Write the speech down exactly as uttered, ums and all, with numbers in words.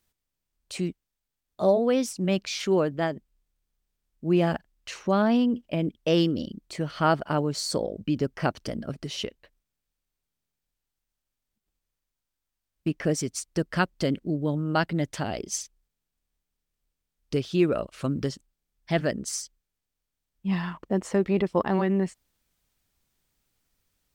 to always make sure that we are trying and aiming to have our soul be the captain of the ship. Because it's the captain who will magnetize the hero from the heavens. Yeah, that's so beautiful. And when this